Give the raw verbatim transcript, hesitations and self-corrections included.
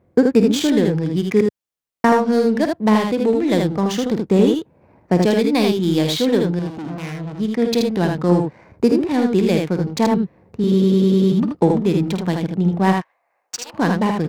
ước tính số lượng người di cư cao hơn gấp ba tới bốn lần con số thực tế. Và cho đến nay thì số lượng người tị nạn và di cư trên toàn cầu tính theo tỷ lệ phần trăm thì mức ổn định trong vài thập niên qua chiếm khoảng ba phần